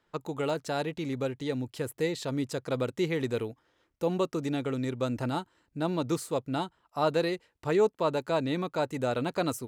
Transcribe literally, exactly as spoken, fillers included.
ಹಕ್ಕುಗಳ ಚಾರಿಟಿ ಲಿಬರ್ಟಿಯ ಮುಖ್ಯಸ್ಥೆ ಶಮಿ ಚಕ್ರಬರ್ತಿ ಹೇಳಿದರು, ತೊಂಬತ್ತು ದಿನಗಳು ನಿರ್ಬಂಧನ, ನಮ್ಮ ದುಃಸ್ವಪ್ನ, ಆದರೆ ಭಯೋತ್ಪಾದಕ ನೇಮಕಾತಿದಾರನ ಕನಸು.